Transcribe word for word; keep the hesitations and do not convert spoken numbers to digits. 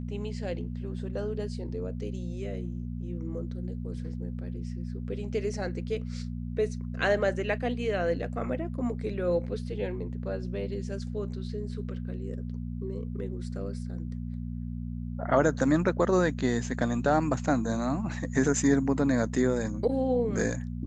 optimizar incluso la duración de batería y, y un montón de cosas. Me parece súper interesante que, pues, además de la calidad de la cámara, como que luego posteriormente puedas ver esas fotos en súper calidad. Me, me gusta bastante. Ahora también recuerdo de que se calentaban bastante, ¿no? Ese sí es el punto negativo del, Uh, de,